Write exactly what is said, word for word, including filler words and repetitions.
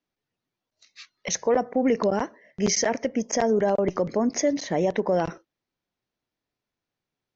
Eskola publikoa gizarte pitzadura hori konpontzen saiatuko da.